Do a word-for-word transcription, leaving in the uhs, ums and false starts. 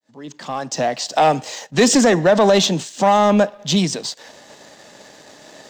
Brief context. Um, this is a revelation from Jesus.